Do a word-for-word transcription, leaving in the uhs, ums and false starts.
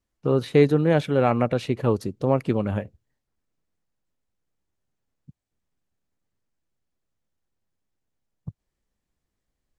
তো সেই জন্যই আসলে রান্নাটা শেখা উচিত। তোমার কি মনে হয়?